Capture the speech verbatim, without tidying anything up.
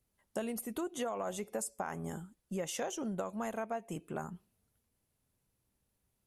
de l'Institut Geològic d'Espanya, i això és un dogma irrebatible.